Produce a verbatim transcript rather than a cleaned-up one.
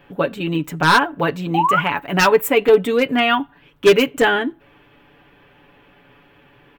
What do you need to buy? What do you need to have? And I would say go do it now. Get it done.